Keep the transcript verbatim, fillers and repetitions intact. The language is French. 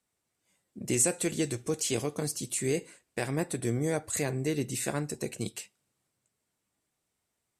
Des ateliers de potiers reconstitués permettent de mieux appréhender les différentes techniques.